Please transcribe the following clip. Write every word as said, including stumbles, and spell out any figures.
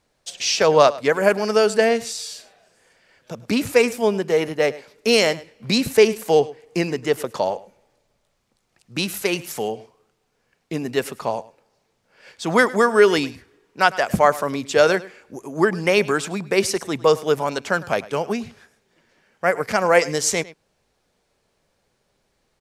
show up. You ever had one of those days? But be faithful in the day-to-day and be faithful in the difficult. Be faithful in the difficult. So we're, we're really not that far from each other. We're neighbors. We basically both live on the turnpike, don't we? Right? We're kind of right in this same